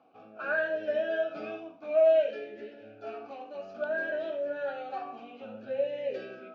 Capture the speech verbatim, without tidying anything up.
I love you, baby. I'm on the sweating rain. I need you, baby.